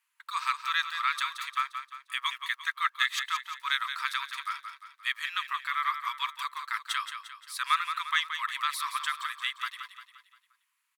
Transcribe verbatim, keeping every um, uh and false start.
ଏକ ହାତରେ ଧରାଯାଉଥିବା ଏବଂ କେତେକ ଡେସ୍କଟପ୍ ଉପରେ ରଖାଯାଉଥିବା ବିଭିନ୍ନ ପ୍ରକାରର ଆବର୍ତ୍ତକ କାର୍ଯ୍ୟ ସେମାନଙ୍କ ପାଇଁ ପଢ଼ିବା ସହଜ କରିଦେଇପାରିବ।